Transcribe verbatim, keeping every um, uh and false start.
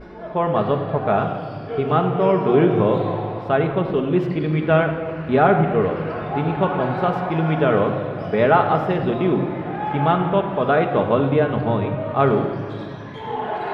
দেশৰ মাজত থকা সীমান্তৰ দৈৰ্ঘ্য চাৰিশ চল্লিছ কিলোমিটাৰ। ইয়াৰ ভিতৰত তিনিশ পঞ্চাছ কিলোমিটাৰত বেৰা আছে যদিও সীমান্তত সদায় টহল দিয়া নহয় আৰু